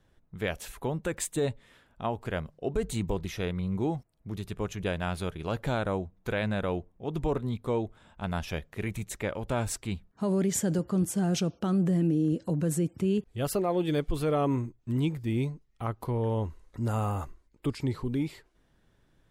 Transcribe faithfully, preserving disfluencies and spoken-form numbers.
Viac v kontexte a okrem obetí body shamingu budete počuť aj názory lekárov, trénerov, odborníkov a naše kritické otázky. Hovorí sa dokonca až o pandémii obezity. Ja sa na ľudí nepozerám nikdy ako na tučných chudých.